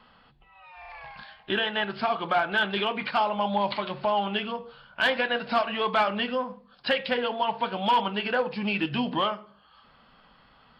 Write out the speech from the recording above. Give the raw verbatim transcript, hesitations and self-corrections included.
It ain't nothing to talk about now, nigga. Don't be calling my motherfucking phone, nigga. I ain't got nothing to talk to you about, nigga. Take care of your motherfucking mama, nigga. That's what you need to do, bruh.